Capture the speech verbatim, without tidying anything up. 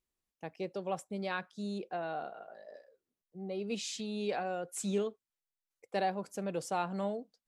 tak je to vlastně nějaký uh, nejvyšší uh, cíl, kterého chceme dosáhnout.